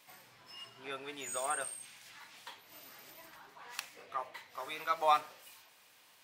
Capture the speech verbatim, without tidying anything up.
Nhường mới nhìn rõ được. Cọc cọc in carbon.